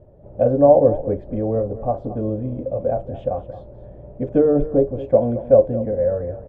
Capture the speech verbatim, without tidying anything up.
As in all earthquakes, be aware of the possibility of aftershocks. If the earthquake was strongly felt in your area,